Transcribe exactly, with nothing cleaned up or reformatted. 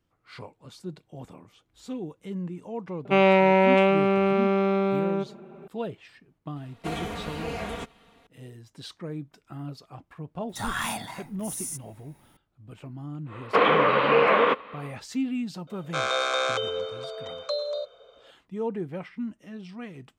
shortlisted authors. So, in the order that I interviewed them, here's Flesh by David Solow. Is described as a propulsive, Silence. hypnotic novel about a man who is unraveled by a series of events beyond his grasp. The audio version is read